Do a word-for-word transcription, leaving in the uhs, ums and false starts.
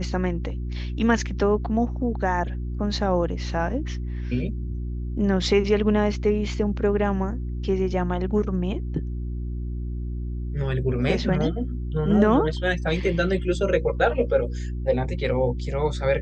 honestamente. Y más que todo, como jugar con sabores, ¿sabes? Sí. No sé si alguna vez te viste un programa que se llama El Gourmet. No, el ¿Te gourmet, no, suena? no, no, no ¿No? me suena. Estaba intentando incluso recordarlo, pero adelante quiero, quiero saber